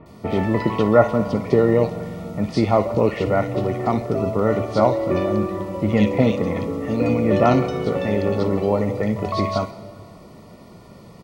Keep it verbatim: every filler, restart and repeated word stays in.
You should look at the reference material and see how close you've actually come to the bird itself, and then begin painting it. And then when you're done, certainly it is a rewarding thing to see something